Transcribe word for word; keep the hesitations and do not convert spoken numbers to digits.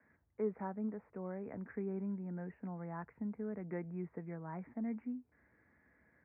Is having the story and creating the emotional reaction to it a good use of your life energy?